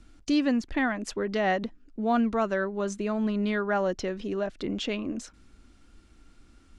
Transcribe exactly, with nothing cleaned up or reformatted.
Stephen's parents were dead. One brother was the only near relative he left in chains.